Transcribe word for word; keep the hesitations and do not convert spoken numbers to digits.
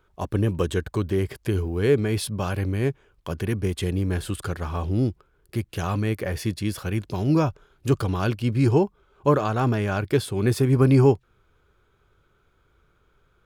اپنے بجٹ کو دیکھتے ہوئے میں اس بارے میں قدرے بے چینی محسوس کر رہا ہوں کہ کیا میں ایک ایسی چیز خرید پاؤں گا جو کمال کی بھی ہو اور اعلی معیار کے سونے سے بھی بنی ہو۔